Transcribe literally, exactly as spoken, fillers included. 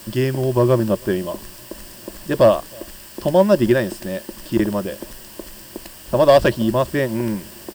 ゲームオーバー画面になったよ今。やっぱ止まんないといけないんですね、消えるまで。さあまだ朝日いません。